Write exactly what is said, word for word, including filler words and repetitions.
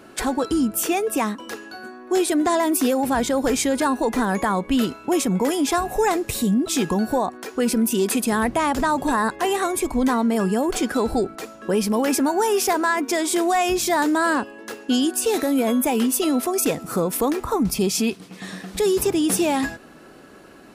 超过一千家。为什么大量企业无法收回赊账货款而倒闭？为什么供应商忽然停止供货？为什么企业缺钱而贷不到款，而银行却苦恼没有优质客户？为什么为什么为什么这是为什么？一切根源在于信用风险和风控缺失。这一切的一切